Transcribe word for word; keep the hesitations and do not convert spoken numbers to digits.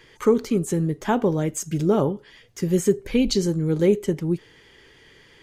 proteins and metabolites below to visit pages and related wikis.